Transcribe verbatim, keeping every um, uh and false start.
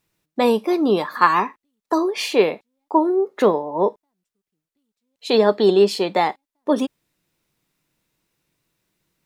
每个女孩都是公主。是由比利时的布里